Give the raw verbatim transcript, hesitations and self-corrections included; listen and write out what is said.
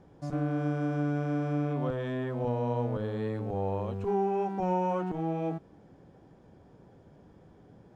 此为我为我主活主。